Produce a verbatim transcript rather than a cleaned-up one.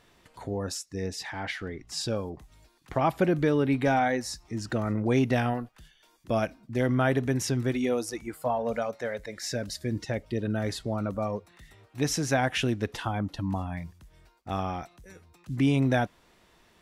of course, this hash rate. So profitability, guys, is gone way down, but there might have been some videos that you followed out there. I think Seb's FinTech did a nice one about this is actually the time to mine, uh, being that